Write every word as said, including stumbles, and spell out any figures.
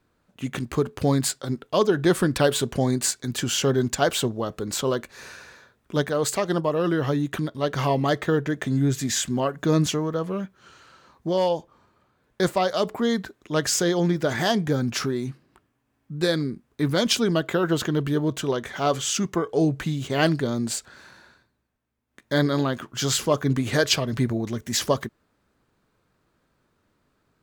you can put points and other different types of points into certain types of weapons. So like, like I was talking about earlier, how you can, like how my character can use these smart guns or whatever. Well, if I upgrade, like say only the handgun tree, then eventually my character is going to be able to like have super O P handguns and then like just fucking be headshotting people with like these fucking